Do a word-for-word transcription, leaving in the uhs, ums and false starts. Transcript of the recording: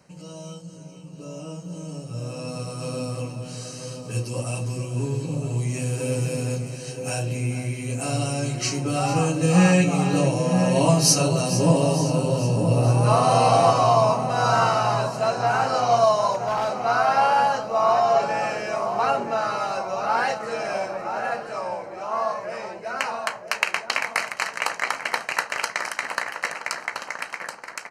بدو ابروی علی اکبر لیلا صلوات